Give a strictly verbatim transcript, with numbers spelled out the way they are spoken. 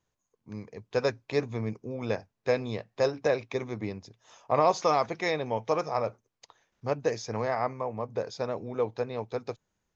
م- ابتدى الكيرف من اولى تانية تالتة الكيرف بينزل. انا اصلا على فكره يعني معترض على مبدأ الثانويه عامه ومبدأ سنه اولى وتانية وتالتة